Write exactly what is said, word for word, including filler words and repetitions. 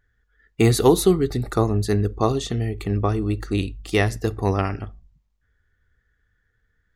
He has also written columns in the Polish-American biweekly Gwiazda Polarna.